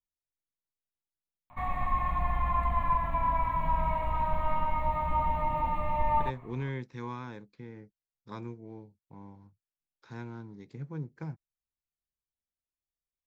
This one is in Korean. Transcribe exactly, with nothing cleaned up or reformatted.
그래, 오늘 대화 이렇게 나누고, 어, 다양한 얘기 해보니까